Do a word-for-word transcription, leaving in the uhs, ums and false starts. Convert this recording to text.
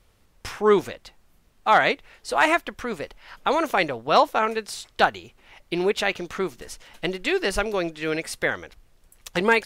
Prove it. All right, so I have to prove it. I want to find a well-founded study in which I can prove this. And to do this, I'm going to do an experiment. In my